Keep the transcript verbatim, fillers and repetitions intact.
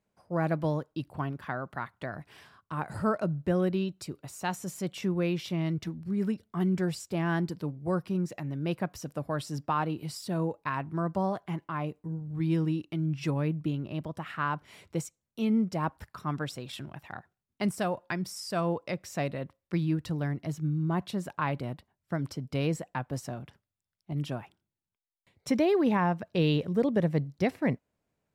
incredible equine chiropractor. Uh, her ability to assess a situation, to really understand the workings and the makeups of the horse's body is so admirable. And I really enjoyed being able to have this in-depth conversation with her. And so I'm so excited for you to learn as much as I did from today's episode. Enjoy. Today we have a little bit of a different